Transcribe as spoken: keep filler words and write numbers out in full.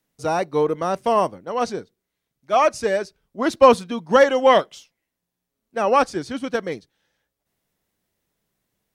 I go to my Father. Now watch this. God says we're supposed to do greater works. Now watch this. Here's what that means.